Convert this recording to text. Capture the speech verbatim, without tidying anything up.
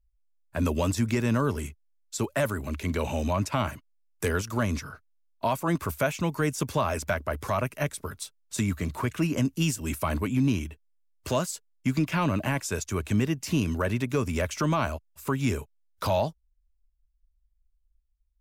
And the ones who get in early so everyone can go home on time. There's Grainger, offering professional-grade supplies backed by product experts so you can quickly and easily find what you need. Plus, you can count on access to a committed team ready to go the extra mile for you. Call,